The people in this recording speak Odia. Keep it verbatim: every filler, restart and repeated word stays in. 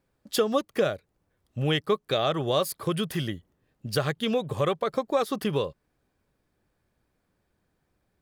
ଚମତ୍କାର! ମୁଁ ଏକ କାର୍ ୱାଶ୍ ଖୋଜୁଥିଲି, ଯାହାକି ମୋ ଘର ପାଖକୁ ଆସୁଥିବ।